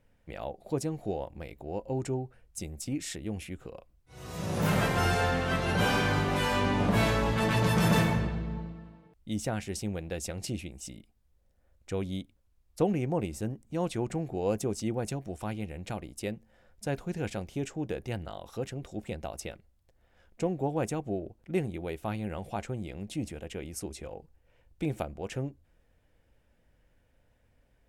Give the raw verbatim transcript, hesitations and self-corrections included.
苗或将获美国、欧洲紧急使用许可。以下是新闻的详细讯息。周一，总理莫里森要求中国就其外交部发言人赵立坚在推特上贴出的电脑合成图片道歉。中国外交部另一位发言人华春莹拒绝了这一诉求，并反驳称，